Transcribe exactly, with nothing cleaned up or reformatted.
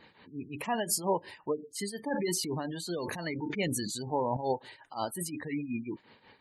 你你看了之后，我其实特别喜欢，就是我看了一部片子之后，然后呃自己可以有